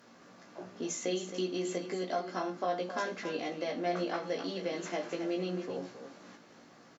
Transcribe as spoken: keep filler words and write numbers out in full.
He said it is a good outcome for the country and that many of the events have been meaningful.